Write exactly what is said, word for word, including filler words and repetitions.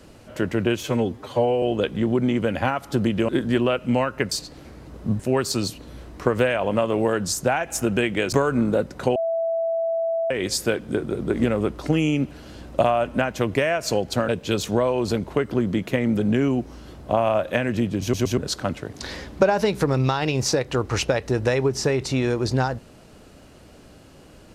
Traditional coal that you wouldn't even have to be doing. You let market forces prevail. In other words, that's the biggest burden that coal face. That the, the, you know the clean uh, natural gas alternative just rose and quickly became the new uh, energy to in this country. But I think from a mining sector perspective, they would say to you it was not